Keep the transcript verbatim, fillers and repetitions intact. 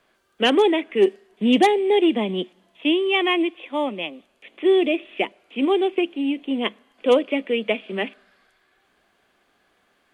まもなくにばん乗り場に新山口方面普通列車下関行きが到着いたします。